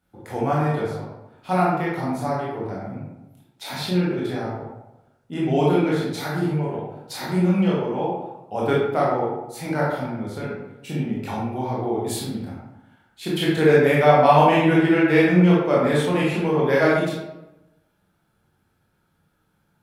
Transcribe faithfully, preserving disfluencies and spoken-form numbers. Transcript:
교만해져서 하나님께 감사하기보다는 자신을 의지하고 이 모든 것이 자기 힘으로 자기 능력으로 얻었다고 생각하는 것을 주님이 경고하고 있습니다. 십칠 절에 내가 마음에 이르기를 내 능력과 내 손의 힘으로 내가 이